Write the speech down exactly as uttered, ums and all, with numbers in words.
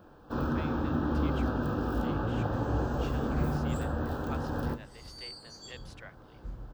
Main teacher for each children see that possibly that they state them abstractly.